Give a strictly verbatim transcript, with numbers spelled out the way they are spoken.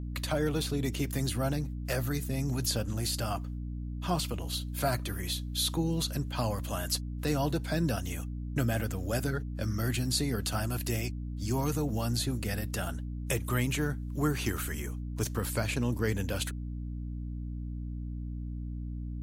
tirelessly to keep things running, everything would suddenly stop. Hospitals, factories, schools, and power plants, they all depend on you. No matter the weather, emergency, or time of day, you're the ones who get it done. At Grainger, we're here for you with professional-grade industrial